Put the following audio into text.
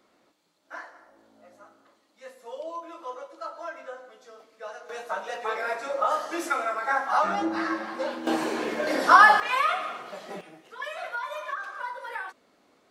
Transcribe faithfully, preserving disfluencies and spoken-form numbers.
ये सगळं खबर तुका कोण दिता खंयच्यो ह्यो आतां तुवें सांगल्यात मागराच्यो हां प्लीज सांगना म्हाका हांव